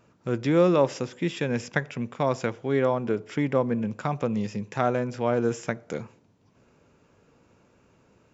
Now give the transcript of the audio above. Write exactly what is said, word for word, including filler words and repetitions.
A duel of subscription and spectrum costs have weighed on the three dominant companies in Thailand's wireless sector.